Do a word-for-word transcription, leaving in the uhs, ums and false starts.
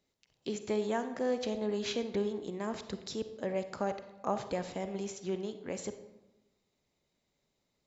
Is the younger generation doing enough to keep a record of their family's unique recipes?